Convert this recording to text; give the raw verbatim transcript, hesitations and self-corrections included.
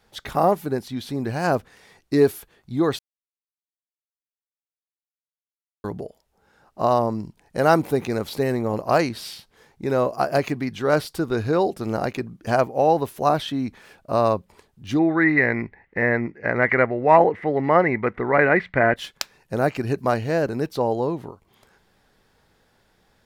confidence you seem to have if you're terrible. Um, and I'm thinking of standing on ice. You know, I, I could be dressed to the hilt, and I could have all the flashy uh, jewelry, and and and I could have a wallet full of money, but the right ice patch, and I could hit my head, and it's all over.